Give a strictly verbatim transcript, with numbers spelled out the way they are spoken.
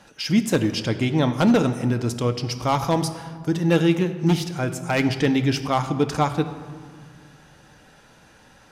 Schwyzerdeutsch dagegen am anderen Ende des deutschen Sprachraums wird in der Regel nicht als eigenständige Sprache betrachtet,